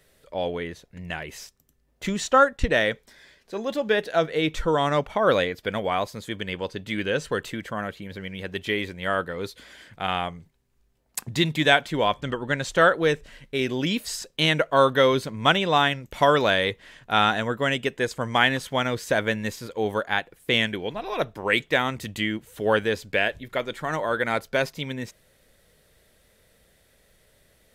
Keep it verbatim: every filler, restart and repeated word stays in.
Always nice. To start today, it's a little bit of a Toronto parlay. It's been a while since we've been able to do this, where two Toronto teams, I mean, we had the Jays and the Argos. Um, didn't do that too often, but we're going to start with a Leafs and Argos money line parlay, uh, and we're going to get this for minus one oh seven. This is over at FanDuel. Not a lot of breakdown to do for this bet. You've got the Toronto Argonauts, best team in this